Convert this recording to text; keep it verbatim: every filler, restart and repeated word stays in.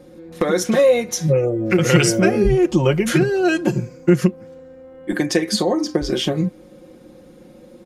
First mate. Uh, First mate, looking good. You can take Soren's position.